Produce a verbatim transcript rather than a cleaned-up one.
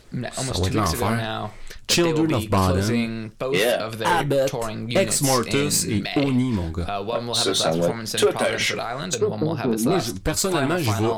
almost two weeks ago now. Children of Bodom, yeah. Abbott, Ex Mortis et Oni, mon gars. Uh, one will have its last performance in Providence, Rhode Island, and one will have its last. Personnellement, je vais